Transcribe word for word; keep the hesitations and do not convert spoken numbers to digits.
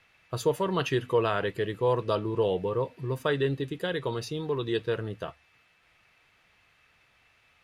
La sua forma circolare che ricorda l'uroboro lo fa identificare come simbolo di eternità.